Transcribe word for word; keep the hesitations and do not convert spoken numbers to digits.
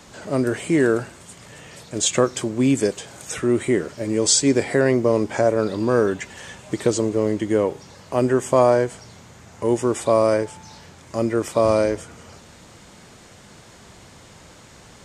under here and start to weave it through here. And you'll see the herringbone pattern emerge because I'm going to go under five, over five, under five,